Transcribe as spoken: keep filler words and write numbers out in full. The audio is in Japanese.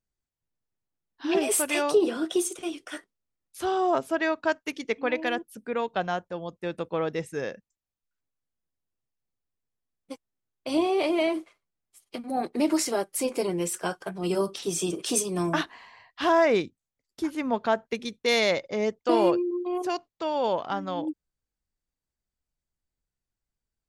はい、え、素それを、敵、羊生地で浴衣。そう、それを買ってきて、これからえ作ろうかなって思ってるところです。ー、えーえ、もう目星はついてるんですか？あの、羊生地、生地の。あ、はい。生地も買ってきて、えっえと、ちょー、っと、あの、